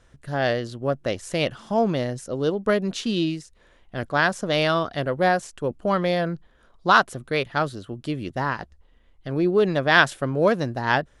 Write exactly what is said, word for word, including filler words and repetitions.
because what they say at home is a little bread and cheese and a glass of ale and a rest to a poor man. Lots of great houses will give you that, and we wouldn't have asked for more than that